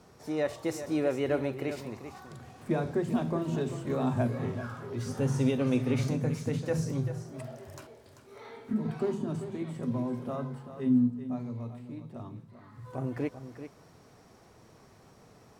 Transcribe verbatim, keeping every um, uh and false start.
a štěstí ve vědomí Krišny. If you are Krishna conscious, you are happy. Když jste si vědomí Krišny, tak jste šťastní. But Krishna speaks about that in Bhagavad Gita. Pan Krishna